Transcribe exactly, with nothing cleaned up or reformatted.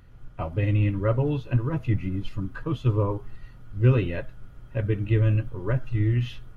Albanian rebels and refugees from Kosovo Vilayet have been given refuge